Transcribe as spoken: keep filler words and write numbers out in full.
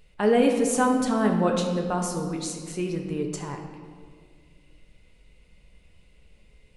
I lay for some time watching the bustle which succeeded the attack.